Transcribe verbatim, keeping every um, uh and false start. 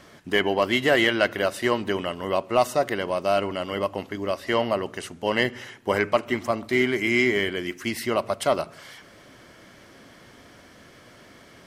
de Bobadilla, y es la creación de una nueva plaza que le va a dar una nueva configuración a lo que supone pues el parque infantil y el edificio La Fachada.